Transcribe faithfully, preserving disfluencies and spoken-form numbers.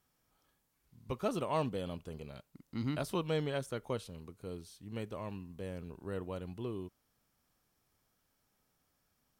Because of the armband, I'm thinking that. Mm-hmm. That's what made me ask that question, because you made the armband red, white, and blue.